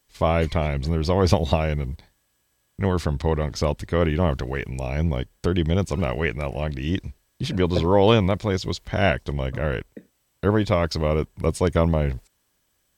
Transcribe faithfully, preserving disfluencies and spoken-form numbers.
five times, and there's always a line. And you know, we're from Podunk, South Dakota. You don't have to wait in line. Like thirty minutes, I'm not waiting that long to eat. You should be able to just roll in. That place was packed. I'm like, all right, everybody talks about it. That's like on my